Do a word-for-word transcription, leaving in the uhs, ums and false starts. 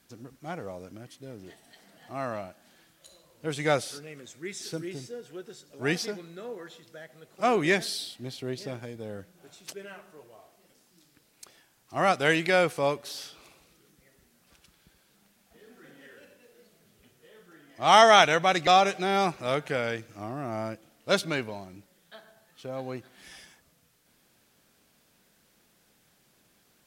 Doesn't matter all that much, does it? All right. There's you guys. Her name is Risa. Risa's with us. A lot Risa? of people know her. She's back in the corner. Oh, yes. Miss Risa. Yeah. Hey there. But she's been out for a while. All right. There you go, folks. Every year. Every year. All right. Everybody got it now? Okay. All right. Let's move on. Shall we?